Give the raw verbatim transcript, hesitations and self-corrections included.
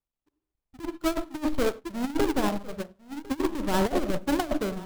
വീണ്ടും കാണിച്ചത് എനിക്ക് വളരെ വ്യക്തമായി തോന്നി.